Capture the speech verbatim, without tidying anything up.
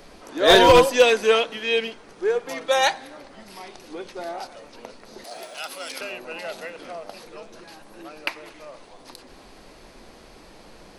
Yo, yeah, see us here. You feel me? We'll be back. What's that? That's what I tell you, but you got better sauce.